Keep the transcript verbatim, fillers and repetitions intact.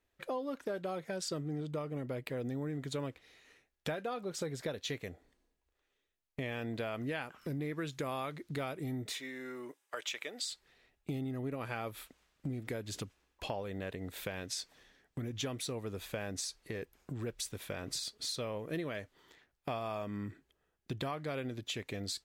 oh, look, that dog has something. There's a dog in our backyard. And they weren't even concerned. I'm like, that dog looks like it's got a chicken. And, um, yeah, a neighbor's dog got into our chickens. And, you know, we don't have, we've got just a poly netting fence. When it jumps over the fence, it rips the fence. So anyway, um, the dog got into the chickens,